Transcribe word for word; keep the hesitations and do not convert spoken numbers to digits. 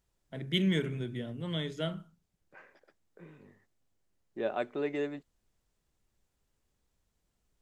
Hani bilmiyorum da bir yandan, o yüzden. Ya aklına gelebilecek